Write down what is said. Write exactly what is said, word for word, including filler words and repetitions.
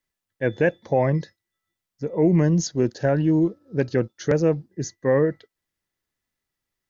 At that point, the omens will tell you that your treasure is buried